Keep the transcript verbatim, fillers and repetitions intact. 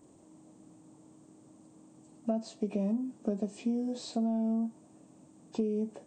Let's begin with a few slow, deep